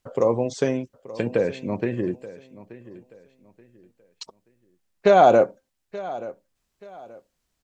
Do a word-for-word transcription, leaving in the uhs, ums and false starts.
aprovam sem, sem teste, não tem jeito. Cara, cara, cara.